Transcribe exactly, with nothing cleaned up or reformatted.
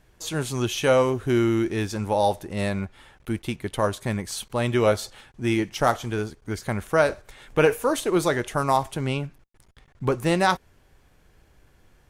Listeners of the show who is involved in boutique guitars can explain to us the attraction to this, this kind of fret. But at first it was like a turn off to me. But then after